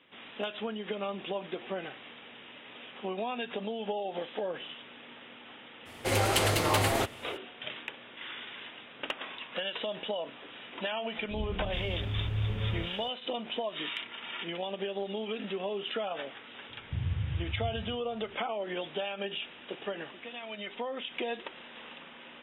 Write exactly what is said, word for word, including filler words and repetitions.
that's when you're going to unplug the printer. We want it to move over first. And it's unplugged. Now we can move it by hand. You must unplug it. You want to be able to move it and do hose travel. If you try to do it under power, you'll damage the printer. Okay, now when you first get